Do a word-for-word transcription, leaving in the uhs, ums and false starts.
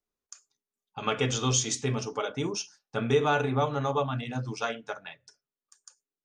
Amb aquests dos sistemes operatius també va arribar una nova manera d'usar Internet.